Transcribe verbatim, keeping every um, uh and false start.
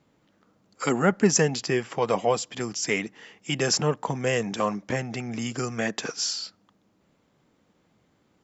A representative for the hospital said it does not comment on pending legal matters.